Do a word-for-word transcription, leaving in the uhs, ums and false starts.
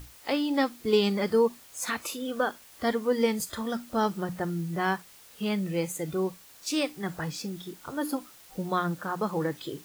ꯑꯩꯅ ꯄ꯭ꯂꯦꯟ ꯑꯗꯨ ꯁꯥꯊꯤꯕ ꯇꯔꯕꯨꯂꯦꯟꯁ ꯊꯣꯛꯂꯛꯄ ꯃꯇꯝꯗ ꯍꯦꯟ ꯔꯦꯁ꯭ꯠ ꯑꯗꯨ ꯆꯦꯠꯅ ꯄꯥꯏꯁꯤꯟꯈꯤ ꯑꯃꯁꯨꯡ ꯍꯨꯃꯥꯡ ꯀꯥꯕ ꯍꯧꯔꯛꯈꯤ꯫